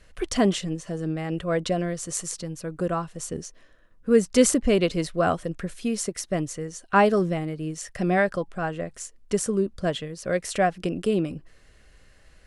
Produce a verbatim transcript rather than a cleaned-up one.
pretensions has a man to our generous assistance or good offices, who has dissipated his wealth in profuse expenses, idle vanities, chimerical projects, dissolute pleasures, or extravagant gaming?